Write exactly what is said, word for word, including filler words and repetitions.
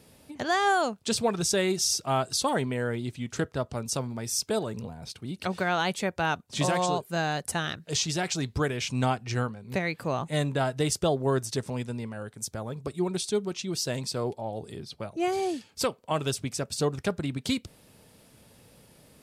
Hello. Just wanted to say, uh, sorry, Mary, if you tripped up on some of my spelling last week. Oh, girl, I trip up she's all actually, the time. She's actually British, not German. Very cool. And uh, they spell words differently than the American spelling, but you understood what she was saying, so all is well. Yay. So, on to this week's episode of The Company We Keep.